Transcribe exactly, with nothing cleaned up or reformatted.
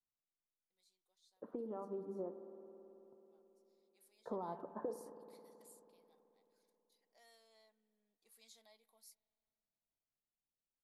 Imagino que gostes de Sim, já ouvi dizer. Pronto. Eu fui em janeiro Claro. e consegui. Quem não, né? Ahm, eu fui em janeiro e consegui